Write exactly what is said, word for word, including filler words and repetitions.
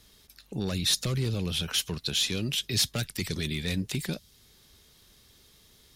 La història de les exportacions és pràcticament idèntica